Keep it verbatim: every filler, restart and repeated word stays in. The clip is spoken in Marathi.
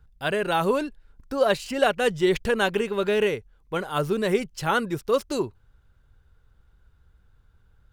अरे राहुल, तू असशील आता ज्येष्ठ नागरिक वगैरे, पण अजूनही छान दिसतोस तू.